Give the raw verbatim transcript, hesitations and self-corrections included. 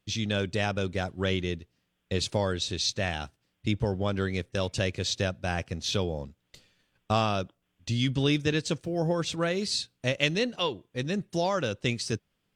As you know, Dabo got raided as far as his staff. People are wondering if they'll take a step back and so on. Uh, do you believe that it's a four-horse race? And then, oh, and then Florida thinks that